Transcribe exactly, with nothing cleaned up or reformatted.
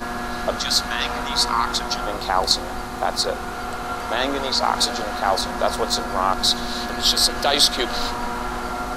of just manganese, oxygen, and calcium. That's it. Manganese, oxygen, and calcium. That's what's in rocks. And it's just a dice cube.